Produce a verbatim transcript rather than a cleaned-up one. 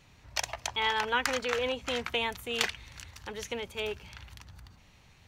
And I'm not going to do anything fancy. I'm just going to take